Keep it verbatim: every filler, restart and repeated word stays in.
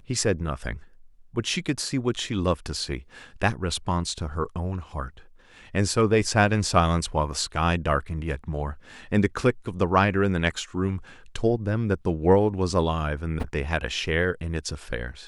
He said nothing, but she could see what she loved to see, that response to her own heart. And so they sat in silence while the sky darkened yet more, and the click of the rider in the next room told them that the world was alive and that they had a share in its affairs.